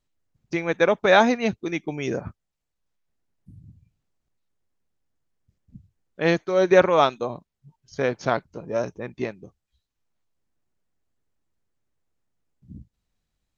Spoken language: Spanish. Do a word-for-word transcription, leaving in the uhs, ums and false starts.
sin meter hospedaje ni, ni comida. Es todo el día rodando. Sí, exacto, ya te entiendo.